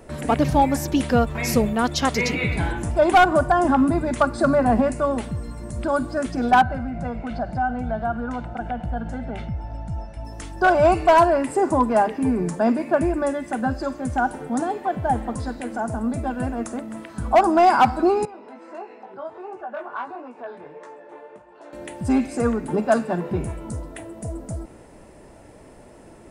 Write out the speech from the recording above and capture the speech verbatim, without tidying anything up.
by the former Speaker Somnath Chatterjee. कई बार होता है हम भी विपक्ष में रहे तो सोच चिल्लाते भी थे, कुछ अच्छा नहीं लगा विरोध प्रकट करते थे। तो एक बार ऐसे हो गया कि मैं भी खड़ी मेरे सदस्यों के साथ होना ही पड़ता है, पक्ष के साथ हम भी कर रहे थे और मैं अपनी इससे दो तीन कदम आगे निकल गई सीट से निकल करके।